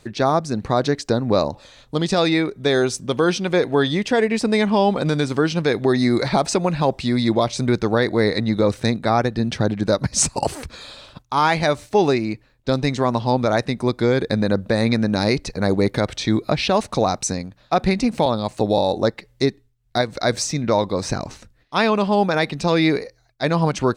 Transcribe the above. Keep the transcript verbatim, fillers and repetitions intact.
jobs and projects done well. Let me tell you, there's the version of it where you try to do something at home, and then there's a version of it where you have someone help you, you watch them do it the right way, and you go, thank God I didn't try to do that myself. I have fully done things around the home that I think look good, and then a bang in the night, and I wake up to a shelf collapsing, a painting falling off the wall. Like it, I've I've seen it all go south. I own a home, and I can tell you, I know how much work